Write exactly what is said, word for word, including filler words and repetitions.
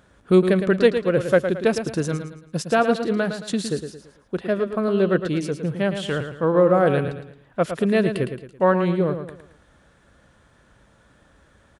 Who can predict what effect the despotism established in Massachusetts would have upon the liberties of New Hampshire or Rhode Island, of Connecticut or New York?